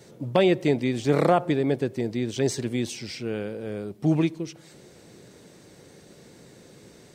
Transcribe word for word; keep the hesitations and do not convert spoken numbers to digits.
bem atendidos e rapidamente atendidos em serviços uh, uh, públicos.